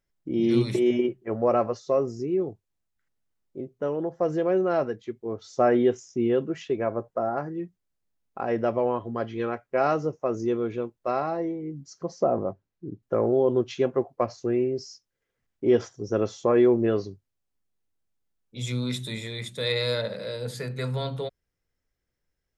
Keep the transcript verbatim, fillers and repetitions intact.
Justo. E eu morava sozinho, então eu não fazia mais nada. Tipo, eu saía cedo, chegava tarde, aí dava uma arrumadinha na casa, fazia meu jantar e descansava. Então eu não tinha preocupações extras, era só eu mesmo. Justo, justo. É, é, você levantou